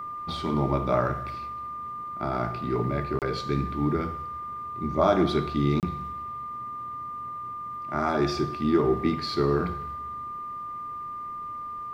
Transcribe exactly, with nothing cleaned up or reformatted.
Sonoma Dark, aqui o macOS Ventura, tem vários aqui, hein? Ah, esse aqui, ó, o Big Sur.